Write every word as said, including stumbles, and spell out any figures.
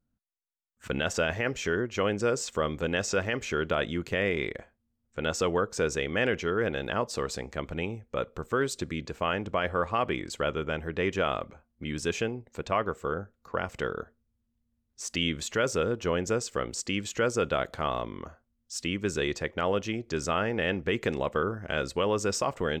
Vanessa Hampshire joins us from vanessa hampshire dot U K. Vanessa works as a manager in an outsourcing company, but prefers to be defined by her hobbies rather than her day job: musician, photographer, crafter. Steve Strezza joins us from steve strezza dot com. Steve is a technology, design, and bacon lover, as well as a software engineer.